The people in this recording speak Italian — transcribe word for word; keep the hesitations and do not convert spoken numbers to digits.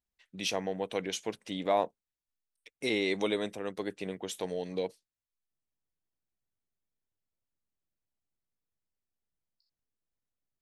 diciamo, motorio sportiva e volevo entrare un pochettino in questo mondo.